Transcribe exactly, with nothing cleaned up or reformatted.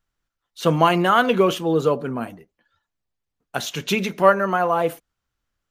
So my non-negotiable is open-minded. A strategic partner in my life,